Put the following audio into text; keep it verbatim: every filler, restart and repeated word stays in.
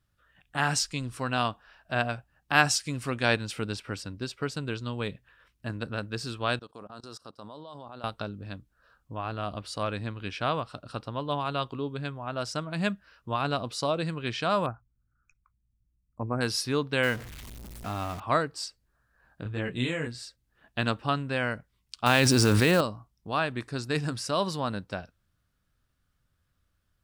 asking for now, uh, asking for guidance for this person. This person, there's no way. And that, that this is why the Quran says, خَتَمَ اللَّهُ عَلَىٰ قَلْبِهِمْ وَعَلَىٰ أَبْصَارِهِمْ غِشَاوَةٌ خَتَمَ اللَّهُ عَلَىٰ قُلُوبِهِمْ وَعَلَىٰ سَمْعِهِمْ وَعَلَىٰ أَبْصَارِهِمْ غِشَاوَةٌ. Allah has sealed their uh, hearts, their ears, and upon their eyes is a veil. Why? Because they themselves wanted that.